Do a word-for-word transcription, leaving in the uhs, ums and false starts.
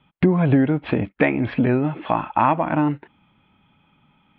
Du har lyttet til dagens leder fra Arbejderen.